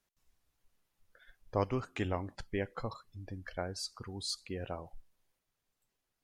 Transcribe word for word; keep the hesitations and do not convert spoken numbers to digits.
Dadurch gelangt Berkach in den Kreis Groß-Gerau.